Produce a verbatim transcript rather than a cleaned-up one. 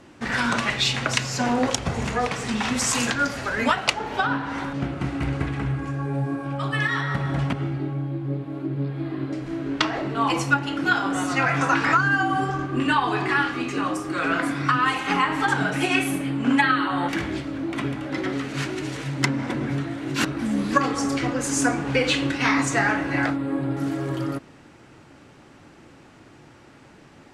God, she was so gross. Did you see her flirting? What the fuck? Open up! What? No. It's fucking closed. No, no, no, no, no. Hello? No, it can't be closed, girls. I have to piss now. Gross. It's probably some bitch passed out in there.